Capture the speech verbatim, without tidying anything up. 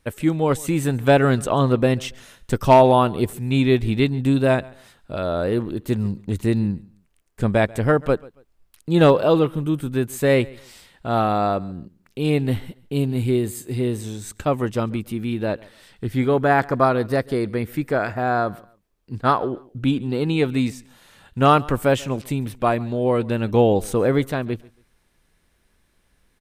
a few more seasoned veterans on the bench to call on if needed. He didn't do that. Uh, it, it didn't it didn't come back to hurt. But, you know, Elder Kundutu did say um, in in his his coverage on B T V that if you go back about a decade, Benfica have not beaten any of these non-professional teams by more than a goal. So every time